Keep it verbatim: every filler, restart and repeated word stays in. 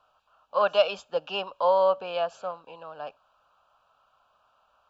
oh that is the game oh you know like